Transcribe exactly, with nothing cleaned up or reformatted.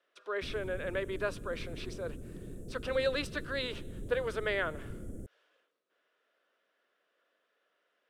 desperation and, and maybe desperation, she said, so can we at least agree that it was a man?